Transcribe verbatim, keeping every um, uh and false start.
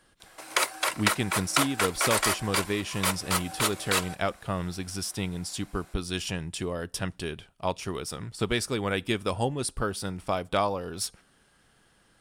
We can conceive of selfish motivations and utilitarian outcomes existing in superposition to our attempted altruism. So basically, when I give the homeless person five dollars,